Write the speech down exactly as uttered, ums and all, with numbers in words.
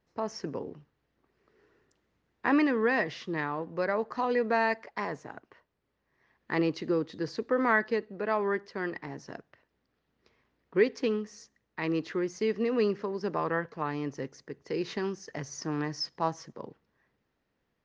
Possible. I'm in a rush now, but I'll call you back ASAP. I need to go to the supermarket, but I'll return ASAP. Greetings. I need to receive new infos about our clients' expectations as soon as possible.